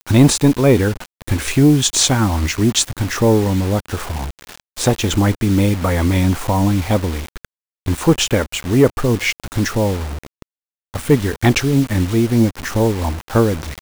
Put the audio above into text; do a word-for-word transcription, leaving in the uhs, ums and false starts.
An instant later, confused sounds reached the control room electrophone, such as might be made by a man falling heavily, and footsteps reapproached the control room, a figure entering and leaving the control room hurriedly.